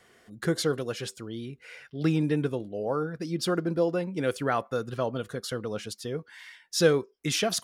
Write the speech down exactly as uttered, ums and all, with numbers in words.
Cook Serve Delicious three leaned into the lore that you'd sort of been building, you know, throughout the, the development of Cook Serve Delicious two. So is Chef's